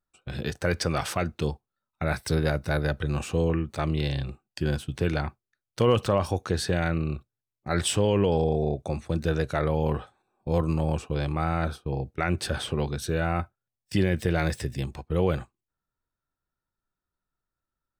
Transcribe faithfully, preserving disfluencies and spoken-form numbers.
estar echando asfalto a las tres de la tarde a pleno sol también tienen su tela. Todos los trabajos que sean al sol o con fuentes de calor, hornos o demás, o planchas o lo que sea, tiene tela en este tiempo. Pero bueno,